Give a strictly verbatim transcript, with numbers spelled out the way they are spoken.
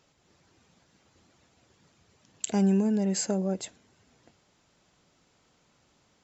аниме нарисовать